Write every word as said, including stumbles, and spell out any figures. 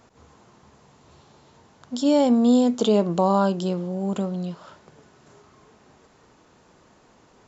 геометрия баги в уровнях